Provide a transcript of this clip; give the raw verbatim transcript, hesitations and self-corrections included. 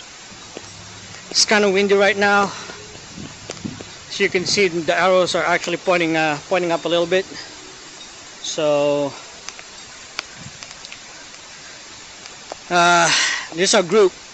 It's kind of windy right now. As you can see, the arrows are actually pointing uh, pointing up a little bit. So uh, this is our group.